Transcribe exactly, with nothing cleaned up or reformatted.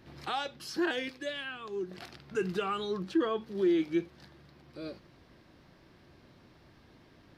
Upside down! The Donald Trump wig. Uh...